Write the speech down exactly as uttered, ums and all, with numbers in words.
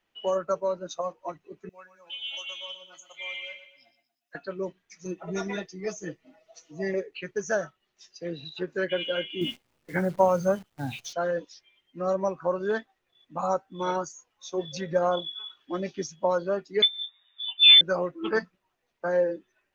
পরোটা পাওয়া যায়, সব অতি মর্নিং পরোটা পাওয়া যায়, নাস্তা পাওয়া যায়। একটা লোক যে ঠিক আছে যে খেতে চায় সেটা এখানকার আর কি এখানে পাওয়া যায়। তাই নর্মাল খরচে ভাত, মাছ, সবজি, ডাল অনেক কিছু পাওয়া যায়, ঠিক আছে হোটেলে। তাই